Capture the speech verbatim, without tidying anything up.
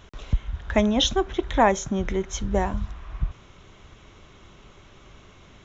конечно прекрасней для тебя